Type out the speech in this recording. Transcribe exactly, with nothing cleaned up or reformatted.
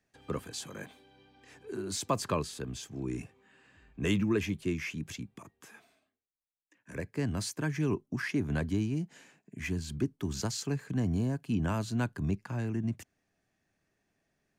Profesore, spackal jsem svůj nejdůležitější případ. Reke nastražil uši v naději, že z bytu zaslechne nějaký náznak Mikaeliny.